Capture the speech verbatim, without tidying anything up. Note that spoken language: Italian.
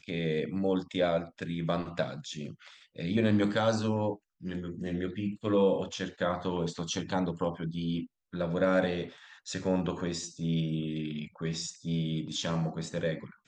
anche molti altri vantaggi. Eh, io nel mio caso, nel mio, nel mio piccolo, ho cercato e sto cercando proprio di lavorare secondo questi, questi, diciamo, queste regole.